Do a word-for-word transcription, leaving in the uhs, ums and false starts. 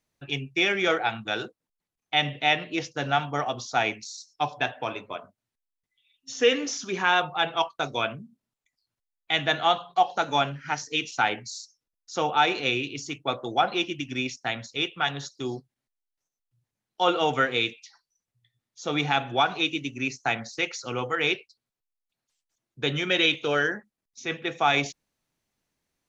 interior angle, and n is the number of sides of that polygon. Since we have an octagon, and an octagon has eight sides, so I A is equal to one hundred eighty degrees times eight minus two all over eight. So we have one hundred eighty degrees times six all over eight. The numerator simplifies